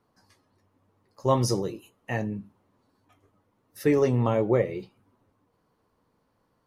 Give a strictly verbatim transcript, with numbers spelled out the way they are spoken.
Clumsily, and feeling my way.